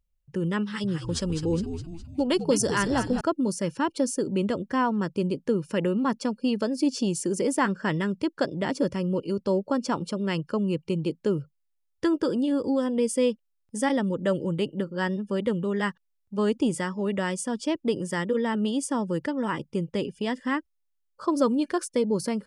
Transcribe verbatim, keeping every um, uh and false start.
từ năm hai nghìn không trăm mười bốn. Mục đích của dự án là cung cấp một giải pháp cho sự biến động cao mà tiền điện tử phải đối mặt, trong khi vẫn duy trì sự dễ dàng. Khả năng tiếp cận đã trở thành một yếu tố quan trọng trong ngành công nghiệp tiền điện tử. Tương tự như u ét đê xê, rờ a i là một đồng ổn định được gắn với đồng đô la, với tỷ giá hối đoái sao chép định giá đô la Mỹ so với các loại tiền tệ fiat khác. Không giống như các stablecoin